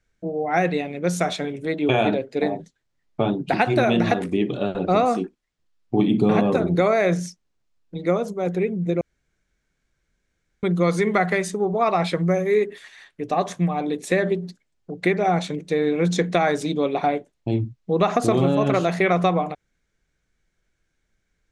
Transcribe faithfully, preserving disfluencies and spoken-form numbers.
وعادي يعني بس عشان الفيديو وكده فعلا فعلا الترند. فعلا ده كتير حتى ده منها حتى بيبقى اه تمثيل ده وإيجار حتى و... الجواز الجواز بقى ترند دلوقتي. متجوزين بقى كده يسيبوا بعض عشان بقى ايه، يتعاطفوا مع اللي اتثابت وكده عشان الت- الريتش بتاعه يزيد ولا حاجة. أيوة. وده حصل في الفترة وش الأخيرة طبعا.